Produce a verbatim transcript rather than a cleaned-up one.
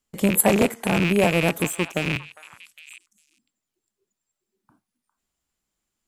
Ekintzailek tranbia geratu zuten.